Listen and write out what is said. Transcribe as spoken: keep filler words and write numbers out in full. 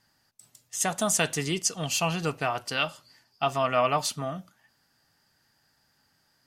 Certains satellites ont changé d'opérateur avant leur lancement.